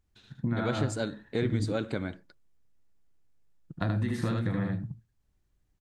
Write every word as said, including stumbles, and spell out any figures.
يا باشا، احنا اسأل ارمي سؤال كمان. اديك سؤال كمان.